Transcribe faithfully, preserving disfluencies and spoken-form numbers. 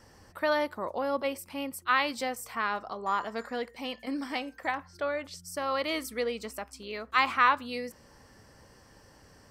acrylic or oil-based paints. I just have a lot of acrylic paint in my craft storage, so it is really just up to you. I have used